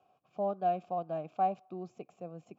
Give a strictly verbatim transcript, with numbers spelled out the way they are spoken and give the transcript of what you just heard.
four nine four nine five two six seven six